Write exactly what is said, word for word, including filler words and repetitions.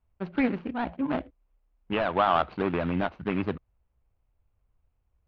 was previously writing with. Yeah, wow, absolutely. I mean, that's the thing. He said